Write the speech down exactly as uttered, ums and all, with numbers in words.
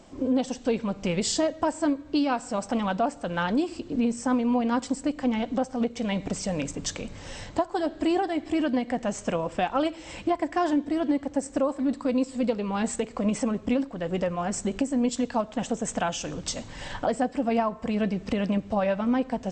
nešto što ih motiviše, pa sam i ja se oslanjala dosta na njih i sami moj način slikanja dosta liči na impresionistički. Tako da priroda i prirodne katastrofe, ali ja kad kažem prirodne katastrofe, ljudi koji nisu vidjeli moje slike, koji nisu imali priliku da vide moje slike, zamišljali kao nešto zastrašujuće. Ali zapravo ja u prirodi i prirodnim pojavama i katastrofama